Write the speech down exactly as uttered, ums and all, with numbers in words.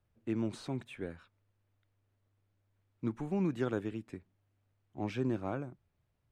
est mon sanctuaire. Nous pouvons nous dire la vérité. En général,